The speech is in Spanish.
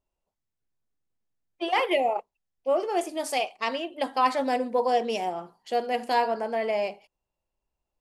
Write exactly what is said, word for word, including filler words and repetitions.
Claro. Por último decís, no sé, a mí los caballos me dan un poco de miedo. Yo antes estaba contándole.